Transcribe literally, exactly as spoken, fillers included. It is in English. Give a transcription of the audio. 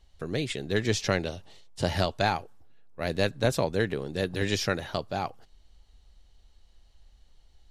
information. They're just trying to, to help out, right? That that's all they're doing. That they're just trying to help out.